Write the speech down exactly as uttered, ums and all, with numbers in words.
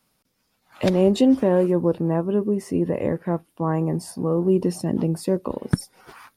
An engine failure would inevitably see the aircraft flying in slowly descending circles.